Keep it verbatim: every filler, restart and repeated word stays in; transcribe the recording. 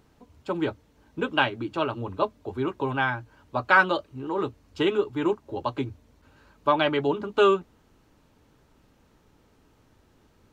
trong việc nước này bị cho là nguồn gốc của virus corona và ca ngợi những nỗ lực chế ngự virus của Bắc Kinh. Vào ngày mười bốn tháng tư,